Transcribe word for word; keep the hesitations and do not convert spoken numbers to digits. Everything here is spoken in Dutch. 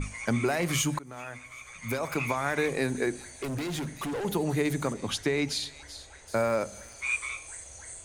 En blijven zoeken naar welke waarden. En, uh, in deze klote omgeving kan ik nog steeds... Uh,